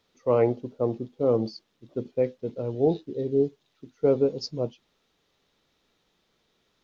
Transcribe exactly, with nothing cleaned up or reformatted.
trying to come to terms with the fact that I won't be able to travel as much.